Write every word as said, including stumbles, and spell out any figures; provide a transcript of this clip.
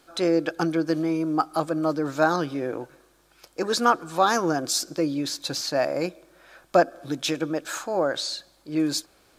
under the name of another value. It was not violence, they used to say, but legitimate force used